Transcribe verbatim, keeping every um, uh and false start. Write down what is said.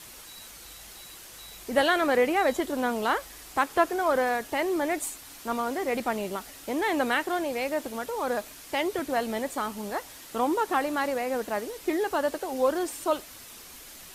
இதெல்லாம் நம்ம ரெடியாக வச்சுட்டு இருந்தாங்களா டக் டக்குன்னு ஒரு டென் மினிட்ஸ் நம்ம வந்து ரெடி பண்ணிடலாம். என்ன இந்த மேக்ரோனி வேகிறதுக்கு மட்டும் ஒரு டென் டு டுவெல் மினிட்ஸ் ஆகுங்க. ரொம்ப களி மாதிரி வேக விட்டுறாதீங்க. கிள்ளு பதத்துக்கு ஒரு சொல்